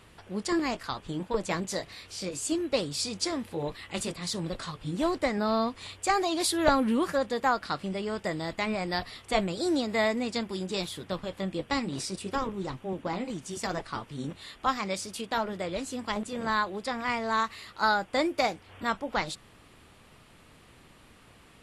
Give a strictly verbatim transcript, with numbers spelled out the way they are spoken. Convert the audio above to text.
无障碍考评获奖者是新北市政府，而且他是我们的考评优等哦。这样的一个殊荣，如何得到考评的优等呢？当然呢，在每一年的内政部营建署都会分别办理市区道路养护管理绩效的考评，包含了市区道路的人行环境啦、无障碍啦、呃等等。那不管是